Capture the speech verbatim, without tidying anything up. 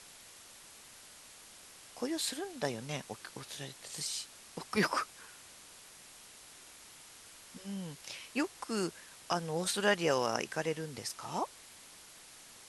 紅葉するんだよね、オーストラリアって私。よく、うん。よく、あの、オーストラリアは行かれるんですか？